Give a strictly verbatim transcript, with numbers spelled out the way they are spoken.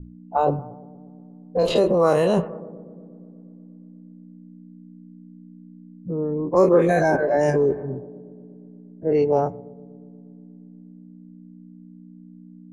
अक्षय कुमार है ना, बहुत बढ़िया गाना गाया है। अरे वाह।